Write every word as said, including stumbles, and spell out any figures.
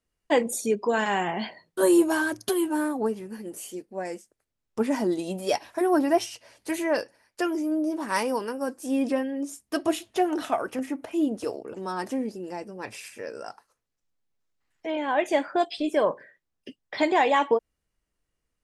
很奇怪。对吧？对吧？我也觉得很奇怪，不是很理解。而且我觉得是就是正新鸡排有那个鸡胗，这不是正好就是配酒了吗？就是应该这么吃的。对呀，而且喝啤酒啃点儿鸭脖